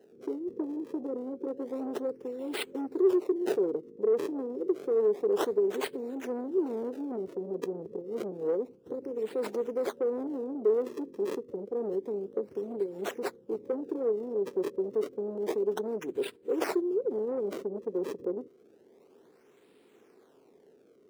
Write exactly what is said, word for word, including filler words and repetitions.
Quem também poderá propagar os locais introduzir motora. Brasileiro foi oferecido aos estados a novo na forma de empresa anual para pagar suas dívidas com a União desde que se comprometam a cortar gastos e controlar as suas contas com uma série de medidas. Esse não é o assunto desse podcast.